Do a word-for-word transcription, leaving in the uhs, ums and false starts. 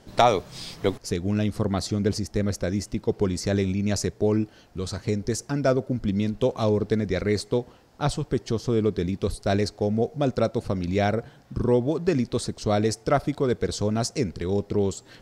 Según la información del Sistema Estadístico Policial en Línea CEPOL, los agentes han dado cumplimiento a órdenes de arresto a sospechosos de los delitos tales como maltrato familiar, robo, delitos sexuales, tráfico de personas, entre otros.